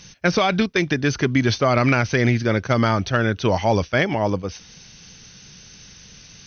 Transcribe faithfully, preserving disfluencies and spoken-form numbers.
And so I do think that this could be the start. I'm not saying he's going to come out and turn into a Hall of Famer all of a